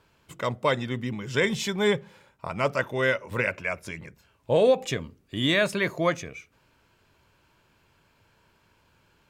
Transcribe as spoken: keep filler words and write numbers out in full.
В компании любимой женщины она такое вряд ли оценит. В общем, если хочешь